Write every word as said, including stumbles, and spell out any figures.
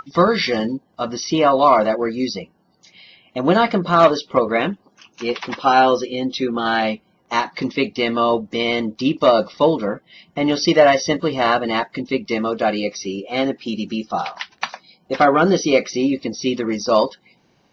version of the C L R that we're using. And when I compile this program, it compiles into my app config demo bin debug folder, and you'll see that I simply have an app config demo dot E X E and a P D B file. If I run this E X E, you can see the result.